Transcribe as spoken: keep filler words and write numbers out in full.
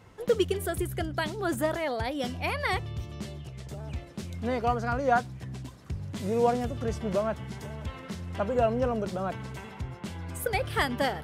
Untuk bikin sosis kentang mozzarella yang enak. Nih kalau misalkan lihat, di luarnya tuh crispy banget, tapi dalamnya lembut banget. Snack Hunter.